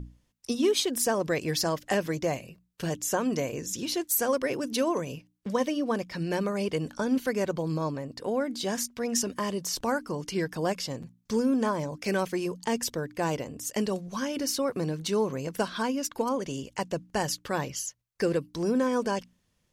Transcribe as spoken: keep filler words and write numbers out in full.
You should celebrate yourself every day, but some days you should celebrate with jewelry. Whether you want to commemorate an unforgettable moment or just bring some added sparkle to your collection, Blue Nile can offer you expert guidance and a wide assortment of jewelry of the highest quality at the best price. Go to Blue Nile dot com.